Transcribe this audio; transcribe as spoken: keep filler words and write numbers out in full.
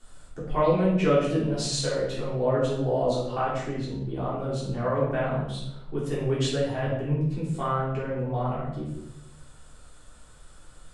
The Parliament judged it necessary to enlarge the laws of high treason beyond those narrow bounds within which they had been confined during the monarchy.